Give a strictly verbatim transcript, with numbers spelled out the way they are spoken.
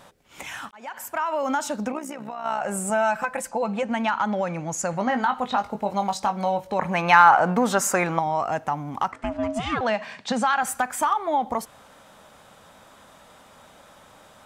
А як справи у наших друзів з хакерського об'єднання Anonymous? Вони на початку повномасштабного вторгнення дуже сильно там активно діяли. Чи зараз так само? Просто